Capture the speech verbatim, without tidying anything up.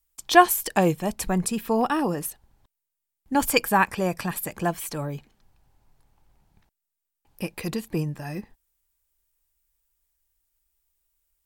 just over twenty-four hours. Not exactly a classic love story. It could have been, though.